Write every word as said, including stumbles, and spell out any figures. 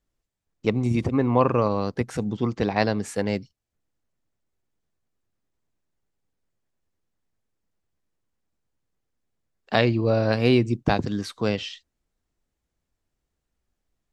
يا ابني دي تمن مرة تكسب بطولة العالم السنة دي. أيوة هي دي بتاعة الاسكواش.